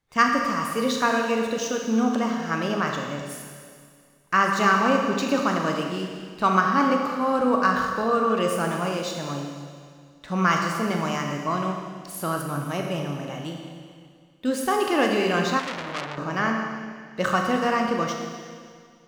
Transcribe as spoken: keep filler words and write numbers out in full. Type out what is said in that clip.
تحت تأثیرش قرار گرفت و شد نقل همه مجالس. از جمع‌های کوچیک خانوادگی تا محل کار و اخبار و رسانه‌های اجتماعی تا مجلس نمایندگان و سازمان‌های بین‌المللی. دوستانی که رادیو ایران شهر می‌کنن به خاطر دارن که باش